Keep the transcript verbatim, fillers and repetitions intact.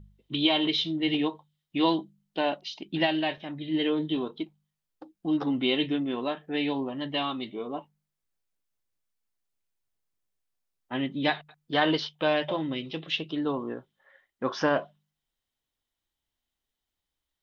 bir yerleşimleri yok. Yolda işte ilerlerken birileri öldüğü vakit uygun bir yere gömüyorlar ve yollarına devam ediyorlar. Hani ya- yerleşik bir hayat olmayınca bu şekilde oluyor. Yoksa